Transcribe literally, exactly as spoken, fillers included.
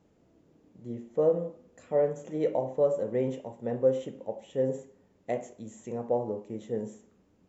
the firm currently offers a range of membership options at its Singapore locations